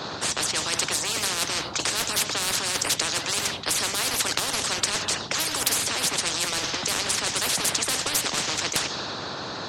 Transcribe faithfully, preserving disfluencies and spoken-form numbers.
Was wir heute gesehen haben, die Körpersprache, der starre Blick, das Vermeiden von Augenkontakt, kein gutes Zeichen für jemanden, der eines Verbrechens dieser Größenordnung verdient.